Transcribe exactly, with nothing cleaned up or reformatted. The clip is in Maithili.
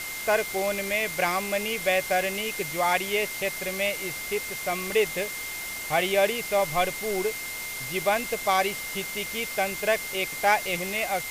उत्तर कोनमे ब्राह्मणी बैतरणीक ज्वारीय क्षेत्रमे स्थित समृद्ध, हरियरीसँ भरपूर, जीवन्त पारिस्थितिकी तंत्रक एकटा एहने